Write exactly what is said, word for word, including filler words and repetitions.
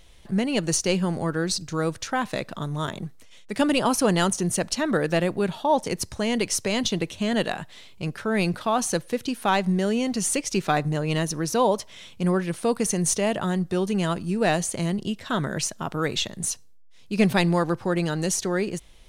Many of the stay-home orders drove traffic online. The company also announced in September that it would halt its planned expansion to Canada, incurring costs of fifty-five million dollars to sixty-five million dollars as a result, in order to focus instead on building out U S and e-commerce operations. You can find more reporting on this story